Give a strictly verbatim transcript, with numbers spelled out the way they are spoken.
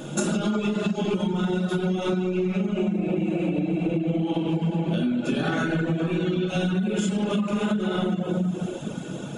أم جعلوا لله شركاء